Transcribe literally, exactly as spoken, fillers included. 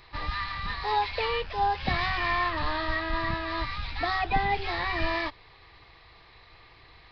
Oh di kota Babana.